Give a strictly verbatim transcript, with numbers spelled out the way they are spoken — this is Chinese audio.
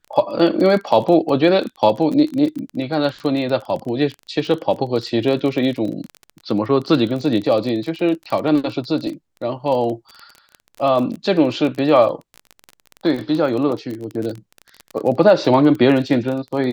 跑，嗯，因为跑步，我觉得跑步，你你你刚才说你也在跑步，就其实跑步和骑车就是一种怎么说，自己跟自己较劲，就是挑战的是自己，然后，嗯，这种是比较，对，比较有乐趣，我觉得，我不太喜欢跟别人竞争，所以